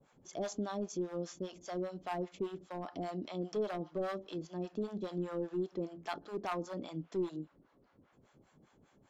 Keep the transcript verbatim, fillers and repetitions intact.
S nine zero six seven five three four M, and date of birth is nineteenth January two thousand three.